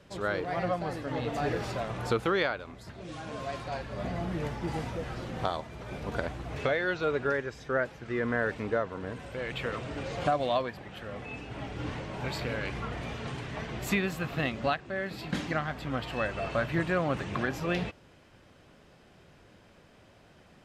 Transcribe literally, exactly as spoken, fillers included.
That's right. One of them was for me too, so. So three items. Wow. Okay. Bears are the greatest threat to the American government. Very true. That will always be true. They're scary. See, this is the thing. Black bears, you, you don't have too much to worry about. But if you're dealing with a grizzly,